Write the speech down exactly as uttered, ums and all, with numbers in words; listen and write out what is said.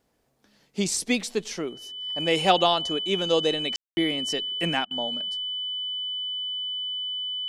He speaks the truth, and they held on to it even though they didn't experience it in that moment.